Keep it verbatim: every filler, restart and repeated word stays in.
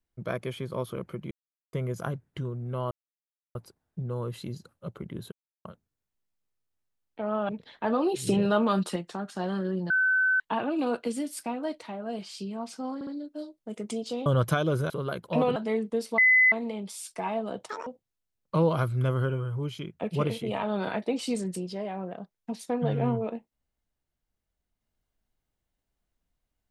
back if she's also a producer. Thing is, I do not know if she's a producer or not. Um, I've only seen yeah. them on TikTok, so I don't really know. I don't know. Is it Skylar Tyler? Is she also one of them? Like a D J? Oh no, Tyler's also like all no, the... no, there's this one named Skylar Tyler. Oh, I've never heard of her. Who is she? Okay, what is she? Yeah, I don't know. I think she's a D J. I don't know. I'm like, mm. oh,